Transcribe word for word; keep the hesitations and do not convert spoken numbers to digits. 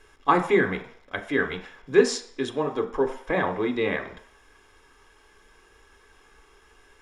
I fear me, I fear me, this is one of the profoundly damned.